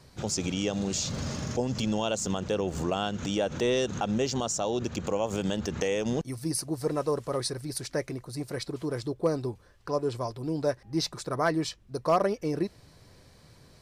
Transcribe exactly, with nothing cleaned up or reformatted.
Conseguiríamos continuar a se manter ao volante e a ter a mesma saúde que provavelmente temos. E o vice-governador para os Serviços Técnicos e Infraestruturas do Quando, Cláudio Osvaldo Nunda, diz que os trabalhos decorrem em ritmo